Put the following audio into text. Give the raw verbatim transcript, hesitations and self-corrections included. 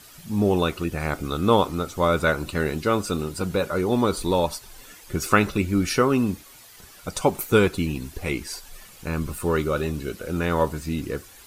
more likely to happen than not, and that's why I was out in Kerryon Johnson, and it's a bet I almost lost, because frankly he was showing a top thirteen pace um, before he got injured, and now obviously if